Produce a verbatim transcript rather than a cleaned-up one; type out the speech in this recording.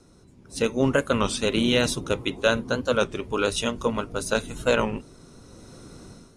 Según reconocería su capitán, tanto la tripulación como el pasaje fueron